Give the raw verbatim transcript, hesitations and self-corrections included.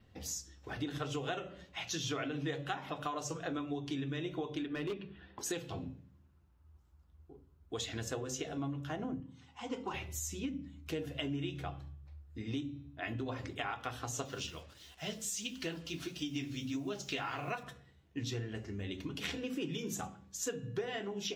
بس واحدين خرجوا غير احتجوا على اللقاح، لقاو راسهم امام وكيل الملك، وكيل الملك صيفطهم. واش حنا سواسيه امام القانون؟ هذاك واحد السيد كان في امريكا اللي عنده واحد الاعاقه خاصه في رجله، هذا السيد كان كيف كيدير فيديوهات كيعرق لجلاله الملك، ما كيخلي فيه اللي ينسى، سبان وشي